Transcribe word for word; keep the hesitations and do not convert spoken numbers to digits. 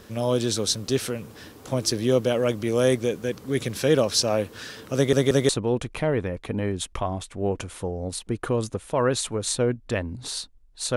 knowledges or some different points of view about rugby league that, that we can feed off. So I think, I think, I think it's possible to carry their canoes past waterfalls because the forests were so dense.